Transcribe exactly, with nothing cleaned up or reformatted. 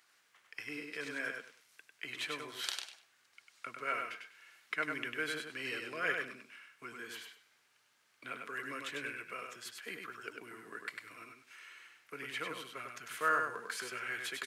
he, in that, he tells about coming to visit me in Leiden with this, not very much in it about this paper that we were working on, but he tells about the fireworks that I had